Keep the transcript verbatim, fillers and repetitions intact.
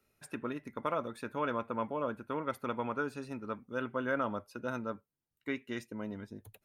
hästi poliitika paradoks, et hoolimata oma poolehoidjate hulgast tuleb oma töös esindada veel palju enamat, see tähendab kõiki Eestimaa inimesi.